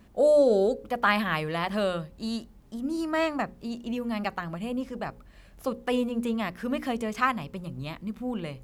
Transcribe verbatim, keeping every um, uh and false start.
โอ้จะตายหายอยู่แล้วเธออีอีนี่แม่งแบบอีดีลงานกับต่างประเทศนี่คือแบบสุดตีนจริงๆอ่ะคือไม่เคยเจอชาติไหนเป็นอย่างเงี้ยนี่พูดเลย